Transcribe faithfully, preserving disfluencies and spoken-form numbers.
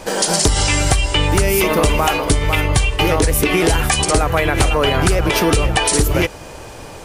Viejito, hermano, diez tres pilas, toda la vaina que apoyan, diez bichulo.